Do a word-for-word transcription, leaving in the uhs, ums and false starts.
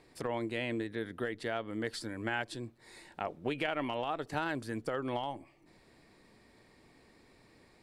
throwing game. They did a great job of mixing and matching. Uh, we got them a lot of times in third and long.